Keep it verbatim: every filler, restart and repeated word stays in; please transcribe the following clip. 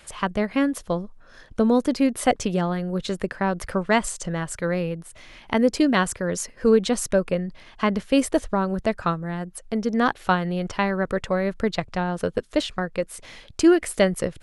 had their hands full. The multitude set to yelling, which is the crowd's caress to masquerades, and the two maskers, who had just spoken, had to face the throng with their comrades, and did not find the entire repertory of projectiles at the fish markets too extensive